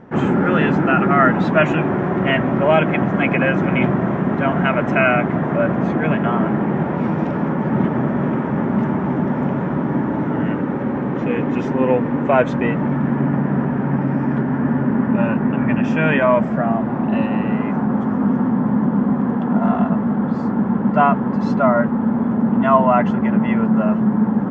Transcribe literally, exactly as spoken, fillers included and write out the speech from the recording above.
which really isn't that hard, especially, and a lot of people think it is when you don't have a tack, but it's really not. So just a little five speed. But I'm going to show y'all from a uh, stop to start, and y'all will actually get a view of the